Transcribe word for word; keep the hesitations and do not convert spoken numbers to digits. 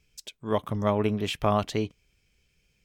rock and roll English party.